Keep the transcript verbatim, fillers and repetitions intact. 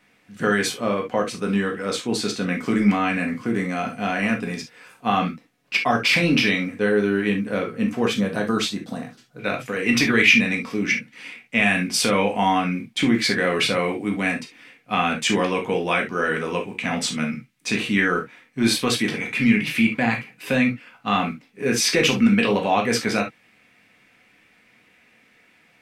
various uh, parts of the New York uh, school system, including mine and including uh, uh, Anthony's, um, are changing. They're they're in, uh, enforcing a diversity plan uh, for integration and inclusion. And so on two weeks ago or so, we went uh, to our local library, the local councilman, to hear. It was supposed to be like a community feedback thing. Um, it's scheduled in the middle of August because that.